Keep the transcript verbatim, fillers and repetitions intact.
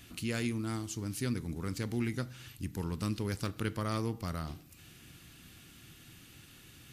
Aquí hay una subvención de concurrencia pública y por lo tanto voy a estar preparado para